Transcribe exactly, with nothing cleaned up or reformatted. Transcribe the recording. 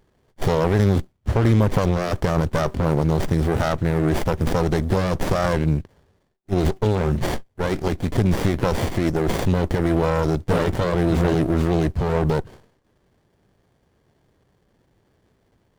So everything was pretty much on lockdown at that point when those things were happening. Everybody was stuck inside. They'd go outside and it was orange, right? Like you couldn't see across the street. There was smoke everywhere. The air quality was really was really poor. But